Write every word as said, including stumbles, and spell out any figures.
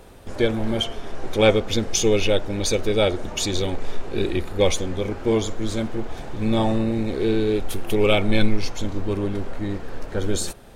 termo, mas que leva, por exemplo, pessoas já com uma certa idade que precisam e que gostam de repouso, por exemplo, não eh, tolerar menos, por exemplo, o barulho que, que às vezes se